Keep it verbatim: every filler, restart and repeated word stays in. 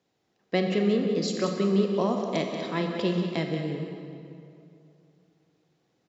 Benjamin is dropping me off at Tai Keng Avenue.